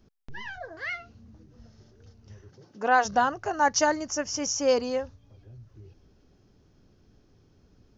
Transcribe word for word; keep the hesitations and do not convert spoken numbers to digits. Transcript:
гражданка начальница все серии